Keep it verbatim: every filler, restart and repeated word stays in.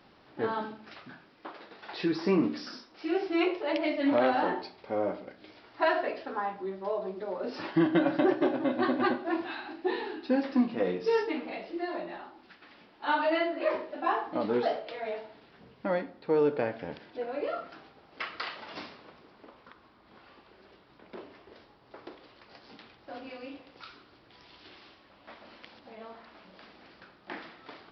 Um, two sinks. Two sinks, a his and her. Perfect, perfect. Perfect for my revolving doors. Just in case. Just in case, you never know. Um, and then, yeah, the bathroom, oh, there's... toilet area. Alright, toilet back there. There we go. So here we